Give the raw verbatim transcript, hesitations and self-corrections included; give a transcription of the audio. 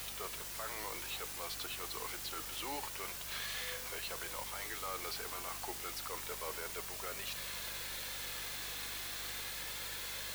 dort empfangen und ich habe Maastricht also offiziell besucht und ich habe ihn auch eingeladen, dass er immer nach Koblenz kommt. Er war während der Buga nicht.